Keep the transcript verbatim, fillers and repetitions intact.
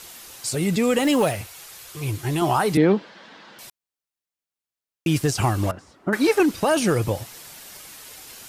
So you do it anyway. I mean, I know I do. Thief is harmless, or even pleasurable.